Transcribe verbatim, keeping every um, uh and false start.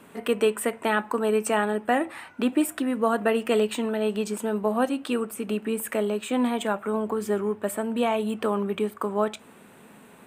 करके देख सकते हैं। आपको मेरे चैनल पर डीपीस की भी बहुत बड़ी कलेक्शन मिलेगी, जिसमें बहुत ही क्यूट सी डीपीस कलेक्शन है जो आप लोगों को ज़रूर पसंद भी आएगी। तो उन वीडियोस को वॉच